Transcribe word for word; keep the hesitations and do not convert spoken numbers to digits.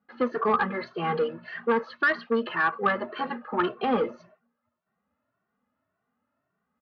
Physical understanding. Let's first recap where the pivot point is.